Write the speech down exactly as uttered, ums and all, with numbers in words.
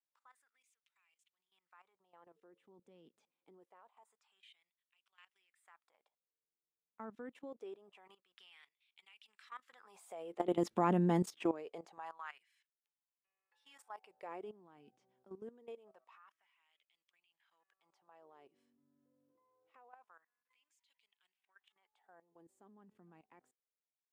pleasantly surprised when he invited me on a virtual date, and without hesitation, I gladly accepted. Our virtual dating journey began, and I can confidently say that it has brought immense joy into my life. He is like a guiding light, illuminating the path ahead and bringing hope into my life. However, things took an unfortunate turn when someone from my ex